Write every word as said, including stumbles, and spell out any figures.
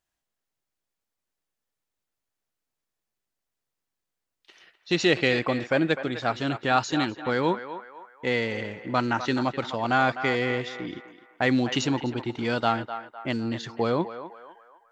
Sí, sí, es que con diferentes actualizaciones que hacen en el juego, eh, van naciendo más personajes y hay muchísima competitividad también en ese juego.